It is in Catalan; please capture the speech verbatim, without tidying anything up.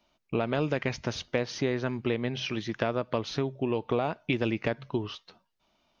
La mel d'aquesta espècie és àmpliament sol·licitada pel seu color clar i delicat gust.